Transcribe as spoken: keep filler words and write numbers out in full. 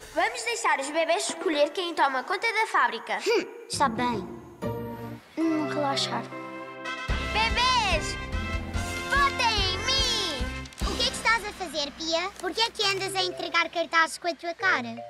Vamos deixar os bebês escolher quem toma conta da fábrica. Hum, está bem. Não relaxar. Bebês, votem em mim! O que é que estás a fazer, Pia? Por que é que andas a entregar cartazes com a tua cara?